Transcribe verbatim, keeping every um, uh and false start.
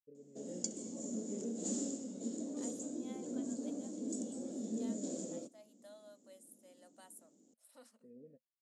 Ay, genial, cuando tengas mi, mi Yammer, hashtag y todo, pues te lo paso. De una.